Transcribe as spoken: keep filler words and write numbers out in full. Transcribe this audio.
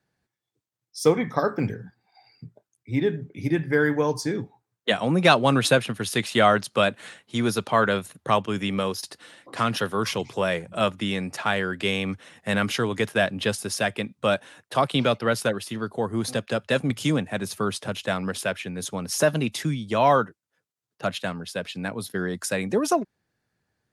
So did Carpenter. He did he did very well too. Yeah, only got one reception for six yards, but he was a part of probably the most controversial play of the entire game. And I'm sure we'll get to that in just a second. But talking about the rest of that receiver core who stepped up, Devin McEwen had his first touchdown reception. This one, a seventy-two yard touchdown reception. That was very exciting. There was a